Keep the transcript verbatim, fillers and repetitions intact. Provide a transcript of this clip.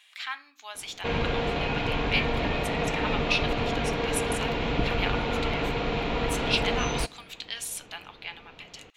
kann, wo er sich dann auch wieder bei denen melden kann und sagen, sie haben aber schriftlich das und das gesagt, kann ja auch oft helfen. Wenn es eine schnelle Auskunft ist, dann auch gerne mal per Telefon.